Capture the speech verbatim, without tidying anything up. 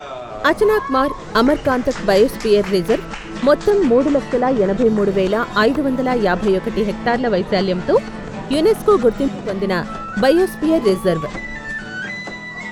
Achanakmar Amarkantak biosphere reserve మొత్తం మూడు లక్షల ఎనభై మూడు వేల ఐదు వందల యాభై ఒకటి హెక్టార్ల వైశాల్యంతో యునెస్కో గుర్తింపు పొందిన బయోస్పియర్ రిజర్వ్.